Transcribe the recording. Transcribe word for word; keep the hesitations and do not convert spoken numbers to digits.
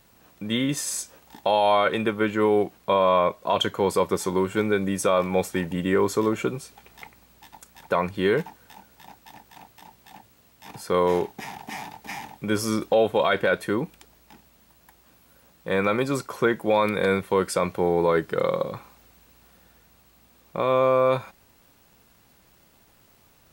these are individual uh, articles of the solutions, and these are mostly video solutions down here. So this is all for iPad two. And let me just click one, and for example, like uh, uh,